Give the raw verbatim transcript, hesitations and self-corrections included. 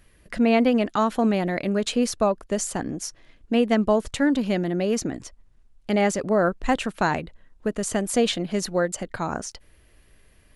commanding and awful manner in which he spoke this sentence made them both turn to him in amazement, and as it were petrified with the sensation his words had caused.